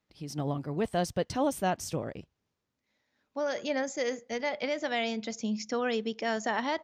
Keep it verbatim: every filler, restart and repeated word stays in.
he's no longer with us, but tell us that story. Well, you know, so it, it is a very interesting story because I had